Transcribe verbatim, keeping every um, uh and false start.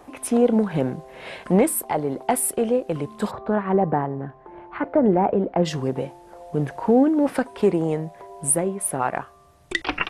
كتير مهم نسأل الأسئلة اللي بتخطر على بالنا حتى نلاقي الأجوبة ونكون مفكرين زي سارة.